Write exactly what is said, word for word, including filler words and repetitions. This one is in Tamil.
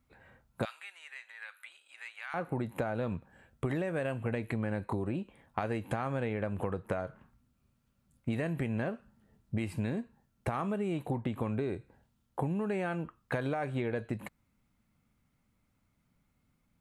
கங்கை நீரை நிரப்பி இதை யார் குடித்தாலும் பிள்ளை வரம் கிடைக்கும் என கூறி அதை தாமரையிடம் கொடுத்தார். இதன் பின்னர் விஷ்ணு தாமரையை கூட்டிக் கொண்டு குன்னுடையான் கல்லாகிய இடத்திற்கு